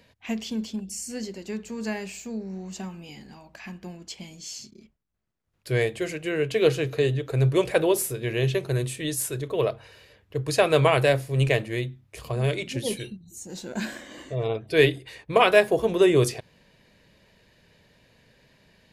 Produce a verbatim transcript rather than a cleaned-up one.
还挺挺刺激的，就住在树屋上面，然后看动物迁徙。对，就是就是这个是可以，就可能不用太多次，就人生可能去一次就够了，就不像那马尔代夫，你感觉好像要一直去。一次是吧？嗯，对，马尔代夫恨不得有钱。